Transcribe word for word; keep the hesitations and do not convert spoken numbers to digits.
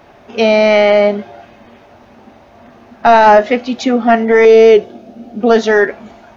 in uh, fifty-two hundred Blizzard